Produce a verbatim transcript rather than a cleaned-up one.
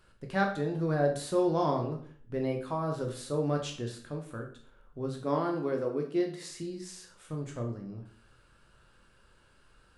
The captain, who had so long been a cause of so much discomfort, was gone where the wicked cease from troubling.